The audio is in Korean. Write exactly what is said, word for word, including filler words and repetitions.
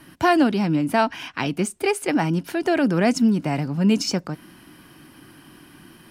파놀이 하면서 아이들 스트레스를 많이 풀도록 놀아줍니다라고 보내주셨거든요.